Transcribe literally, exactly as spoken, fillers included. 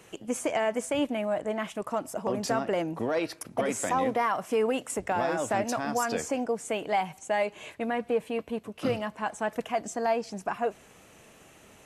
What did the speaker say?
This, uh, this evening we're at the National Concert Hall oh, in tonight. Dublin. Great, great it venue. Sold out a few weeks ago, wow, so fantastic. Not one single seat left. So there may be a few people queuing up outside for cancellations, but hope.